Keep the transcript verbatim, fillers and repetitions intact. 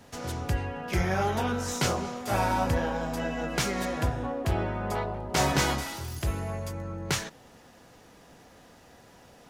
Girl, I'm so proud of you.